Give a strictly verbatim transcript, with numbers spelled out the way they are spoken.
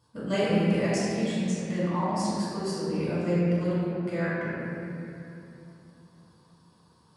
But lately, the executions have been almost exclusively of a political character.